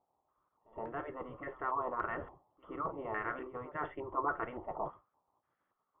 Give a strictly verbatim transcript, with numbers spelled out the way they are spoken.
Sendabiderik ez dagoen arren, kirurgia erabili ohi da sintomak arintzeko.